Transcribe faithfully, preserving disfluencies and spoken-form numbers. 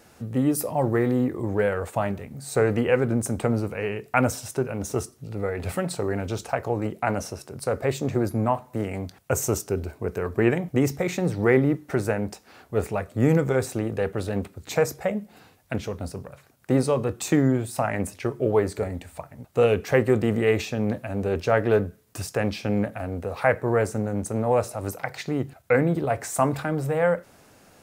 These are really rare findings. So the evidence in terms of a unassisted and assisted are very different. So we're going to just tackle the unassisted. So a patient who is not being assisted with their breathing. These patients really present with, like, universally, they present with chest pain and shortness of breath. These are the two signs that you're always going to find. The tracheal deviation and the jugular distension and the hyperresonance and all that stuff is actually only like sometimes there.